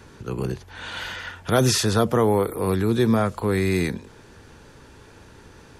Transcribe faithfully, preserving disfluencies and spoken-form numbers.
dogoditi. Radi se zapravo o ljudima koji